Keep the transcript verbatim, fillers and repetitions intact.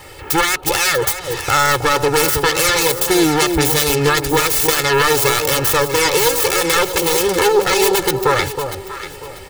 Drop out. Uh, well, the Whisper Area T representing Northwest Santa Rosa. And so there is an opening. Who are you looking for?